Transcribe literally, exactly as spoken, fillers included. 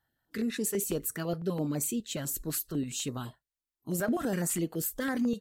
крыши соседского дома, сейчас пустующего. У забора росли кустарники,